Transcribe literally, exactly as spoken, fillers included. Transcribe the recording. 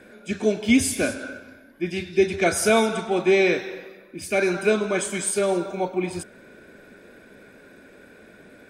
de conquista, de dedicação, de poder estar entrando numa instituição como a Polícia